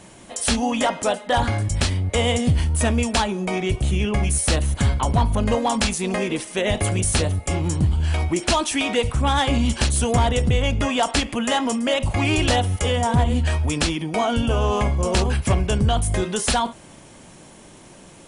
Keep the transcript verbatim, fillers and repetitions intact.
To your brother, eh? Tell me why we dey kill we self. I want for no one reason we dey fet we self. Mm. We country they cry, so I dey beg do your people let me make we left. Eh? We need one love from the north to the south.